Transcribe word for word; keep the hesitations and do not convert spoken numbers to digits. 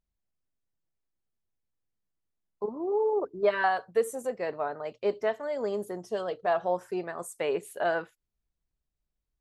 Ooh, yeah, this is a good one. Like, it definitely leans into like that whole female space of